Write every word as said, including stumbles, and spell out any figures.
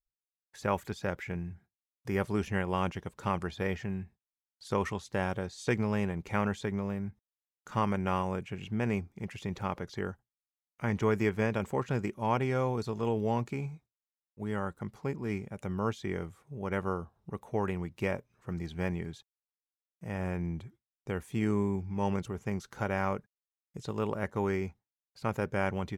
self-deception, the evolutionary logic of conversation, social status, signaling and counter-signaling, common knowledge. There's many interesting topics here. I enjoyed the event. Unfortunately, the audio is a little wonky. We are completely at the mercy of whatever recording we get from these venues. And there are a few moments where things cut out. It's a little echoey. It's not that bad once you